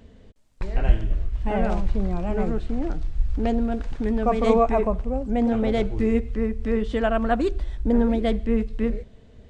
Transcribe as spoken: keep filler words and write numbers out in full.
Alors, signora, loro signora. Men men men non mi dai più, men non mi dai più più più se la ram la vita, men non mi dai più più.